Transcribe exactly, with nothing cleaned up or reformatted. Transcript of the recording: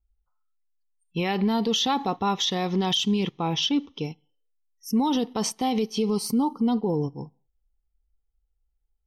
И одна душа, попавшая в наш мир по ошибке, сможет поставить его с ног на голову.